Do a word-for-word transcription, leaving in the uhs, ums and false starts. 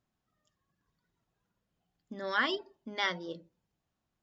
No hay nadie.